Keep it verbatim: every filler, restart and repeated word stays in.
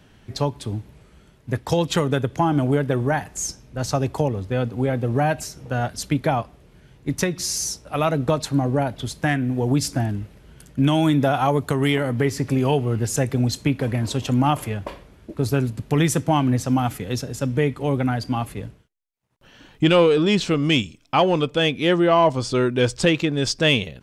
talk to, the culture of the department, we are the rats. That's how they call us. They are, we are the rats that speak out. It takes a lot of guts from a rat to stand where we stand, knowing that our career are basically over the second we speak against such a mafia, because the, the police department is a mafia. It's a, it's a big organized mafia. You know, at least for me, I want to thank every officer that's taking this stand.